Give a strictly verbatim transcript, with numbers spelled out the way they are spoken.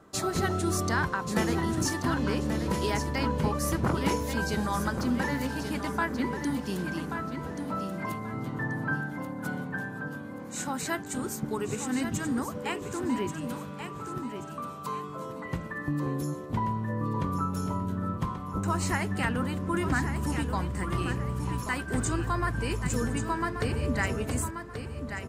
শসার জুসটা আপনারা ইচ্ছে করলে এয়ারটাইট বক্সে ভরে ফ্রিজের নরমাল চেম্বারে রেখে খেতে পারবেন দুই তিন দিন। শসার জুস পরিবেশনের জন্য একদম রেডি একদম রেডি শসায় ক্যালোরির পরিমাণ খুবই কম থাকে, তাই ওজন কমাতে, চর্বি কমাতে, ডায়াবেটিস কমাতে